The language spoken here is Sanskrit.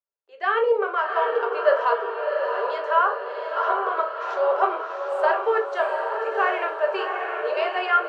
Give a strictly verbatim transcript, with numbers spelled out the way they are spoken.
इदानीं मम अकौण्ट् अपि ददातु, अन्यथा अहं मम क्षोभं सर्वोच्चम् अधिकारिणं प्रति निवेदयामि।